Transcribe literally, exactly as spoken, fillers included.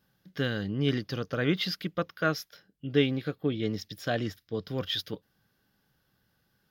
Это не литературоведческий подкаст, да и никакой я не специалист по творчеству